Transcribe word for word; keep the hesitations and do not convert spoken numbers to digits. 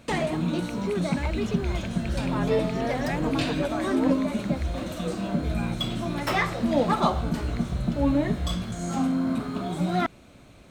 It's true that everything has 오, 사과. 오늘?